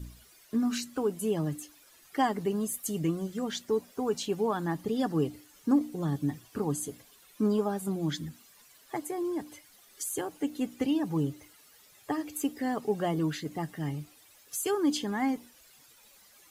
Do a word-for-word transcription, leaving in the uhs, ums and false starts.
Но что делать? Как донести до нее, что то, чего она требует, ну ладно, просит, невозможно. Хотя нет, все-таки требует. Тактика у Галюши такая. Все начинает